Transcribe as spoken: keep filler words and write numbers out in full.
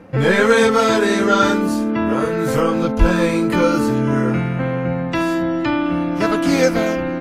Everybody runs, runs from the pain 'cause it hurts. Never give up.